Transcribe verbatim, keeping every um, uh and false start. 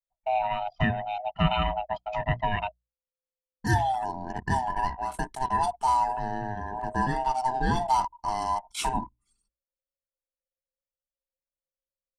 seguono la carriera di questo giocatore.